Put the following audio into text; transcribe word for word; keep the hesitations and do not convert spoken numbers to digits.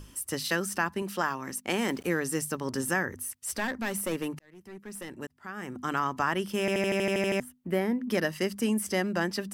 to show-stopping flowers and irresistible desserts. Start by saving thirty-three percent with Prime on all body care. Then get a fifteen-stem bunch of